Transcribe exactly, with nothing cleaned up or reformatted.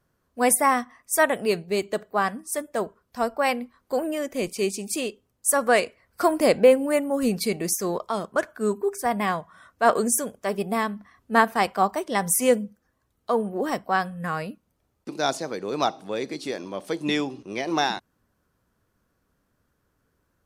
Ngoài ra, do đặc điểm về tập quán, dân tộc, thói quen cũng như thể chế chính trị, do vậy không thể bê nguyên mô hình chuyển đổi số ở bất cứ quốc gia nào vào ứng dụng tại Việt Nam mà phải có cách làm riêng. Ông Vũ Hải Quang nói. Chúng ta sẽ phải đối mặt với cái chuyện mà fake news, nghẽn mạng.